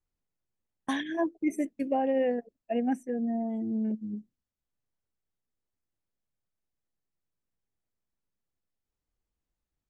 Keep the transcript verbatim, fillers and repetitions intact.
ああ、フェスティバル、ありますよね。うん。